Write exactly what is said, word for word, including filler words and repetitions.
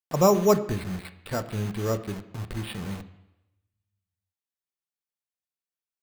About what business? The captain interrupted impatiently.